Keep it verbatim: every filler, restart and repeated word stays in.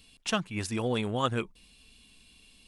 Chunky is the only one who...